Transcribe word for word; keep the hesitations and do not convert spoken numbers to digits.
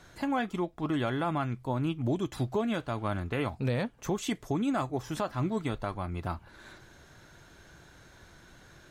생활기록부를 열람한 건이 모두 두 건이었다고 하는데요. 네. 조 씨 본인하고 수사 당국이었다고 합니다.